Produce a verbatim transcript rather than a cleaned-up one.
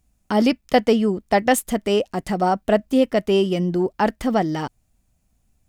ಅಲಿಪ್ತತೆಯು ತಟಸ್ಥತೆ ಅಥವಾ ಪ್ರತ್ಯೇಕತೆ ಎಂದು ಅರ್ಥವಲ್ಲ.